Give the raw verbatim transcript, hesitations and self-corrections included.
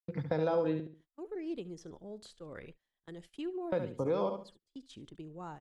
que está en Laurel. Overeating is an old story, and a few more El historiador, will teach you to be wise.